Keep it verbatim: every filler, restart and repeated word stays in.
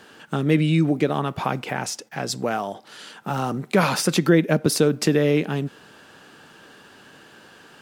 Uh, maybe you will get on a podcast as well. Um, gosh, such a great episode today. I'm